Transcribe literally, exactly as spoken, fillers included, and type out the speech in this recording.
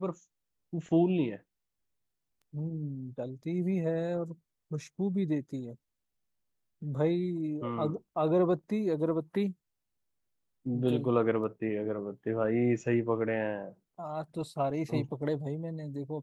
पर फूल नहीं है। हम्म गलती भी है और खुशबू भी देती है भाई। हम्म अग, अगरबत्ती अगरबत्ती। जो बिल्कुल अगरबत्ती अगरबत्ती भाई, सही पकड़े हैं। आज तो सारे ही सही पकड़े भाई मैंने, देखो